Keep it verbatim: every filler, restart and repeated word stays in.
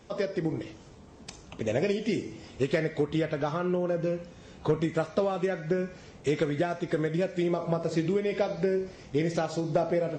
මතයක් තිබුණේ. අපි දැනගෙන හිටියේ. ඒ කියන්නේ කොටියට ගහන්න ඕනද? කොටි ත්‍රස්තවාදයක්ද? ඒක විජාතික මෙදිහත් වීමක් මත සිදුවෙන එකක්ද? ඒ නිසා සුද්ධ අපේ රට